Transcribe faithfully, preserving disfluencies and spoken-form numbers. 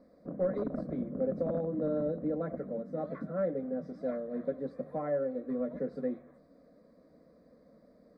or eight speed, but it's all in the, the electrical. It's not the timing necessarily, but just the firing of the electricity.